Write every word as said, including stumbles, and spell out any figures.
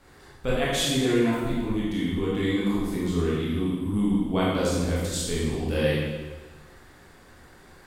But actually there are enough people who do, who are doing the cool things already, who, who one doesn't have to spend all day